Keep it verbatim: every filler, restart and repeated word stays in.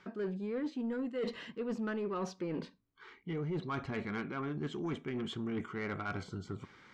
couple of years, you know that it was money well spent. Yeah, well, here's my take on it. I mean, there's always been some really creative artists